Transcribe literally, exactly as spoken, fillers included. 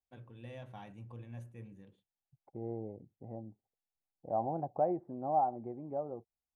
الكلية، فعايزين كل الناس تنزل. اوكي فهمت. عموما كويس ان هو عم جايبين جودة